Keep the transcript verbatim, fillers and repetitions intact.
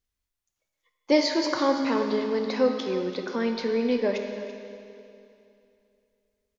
This was compounded when Tokyo declined to renegotiate